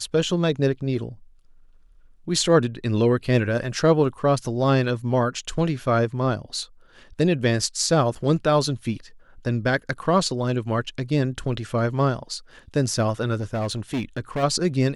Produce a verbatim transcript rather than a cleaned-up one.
Special Magnetic Needle. We started in Lower Canada and traveled across the line of march twenty-five miles, then advanced south one thousand feet, then back across the line of march again twenty-five miles, then south another one thousand feet, across again